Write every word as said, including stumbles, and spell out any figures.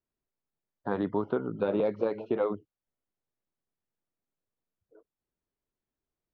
هاري بوتر ده ليه اجزاء كتير قوي.